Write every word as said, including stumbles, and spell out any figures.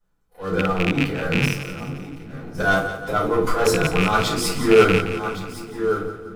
or then on weekends, that, that we're present. We're not just here, not just here